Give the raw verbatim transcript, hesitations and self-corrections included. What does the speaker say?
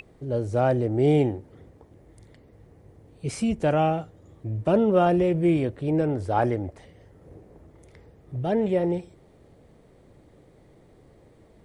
लज़ालिमीन। इसी तरह बन वाले भी यकीनन जालिम थे। बन यानी